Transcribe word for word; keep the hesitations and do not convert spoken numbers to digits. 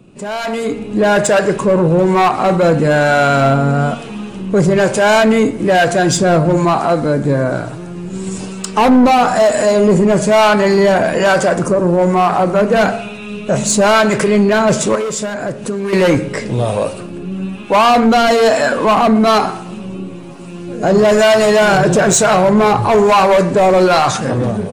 اثنتان لا تذكرهما أبدا واثنتان لا تنساهما أبدا. أما الاثنتان اللي لا تذكرهما أبدا إحسانك للناس وإساءتهم إليك. الله أكبر. وأما وأما اللذان لا تنساهما الله والدار الآخرة.